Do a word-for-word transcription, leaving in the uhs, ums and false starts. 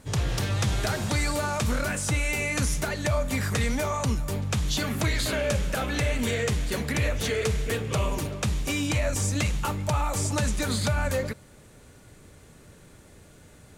Так было в России с далеких времен. Чем выше давление, тем крепче бетон. И если опасность державе